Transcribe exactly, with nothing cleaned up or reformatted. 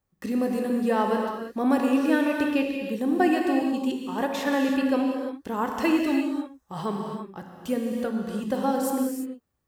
अग्रिमदिनं यावत् मम रेल्यानटिकेट् विलम्बयतु इति आरक्षणलिपिकं प्रार्थयितुम् अहम् अत्यन्तं भीतः अस्मि।